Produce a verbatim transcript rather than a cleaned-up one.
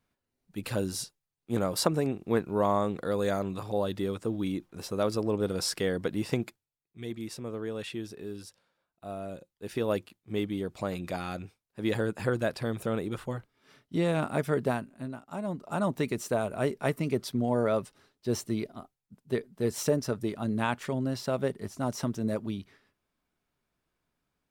because, you know, something went wrong early on with the whole idea with the wheat. So that was a little bit of a scare. But do you think maybe some of the real issues is uh, they feel like maybe you're playing God? Have you heard heard that term thrown at you before? Yeah, I've heard that, and I don't I don't think it's that. I, I think it's more of just the, uh, the the sense of the unnaturalness of it. It's not something that we